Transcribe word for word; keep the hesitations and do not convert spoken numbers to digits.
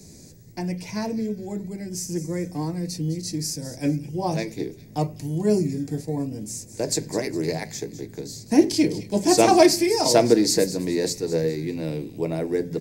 An Academy Award winner. This is a great honor to meet you, sir. And what Thank you. a brilliant performance. That's a great reaction because... Thank you. Well, that's some, how I feel. Somebody said to me yesterday, you know, when I read the